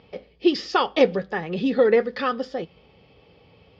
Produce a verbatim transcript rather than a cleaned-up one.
He saw everything and he heard every conversation.